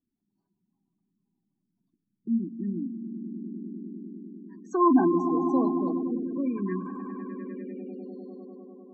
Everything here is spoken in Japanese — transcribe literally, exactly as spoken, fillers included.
うんうん。そうなんですよ。そうそう。すごいなんか